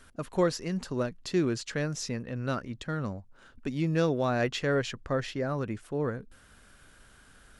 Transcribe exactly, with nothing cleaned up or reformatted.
Of course, intellect, too, is transient and not eternal, but you know why I cherish a partiality for it.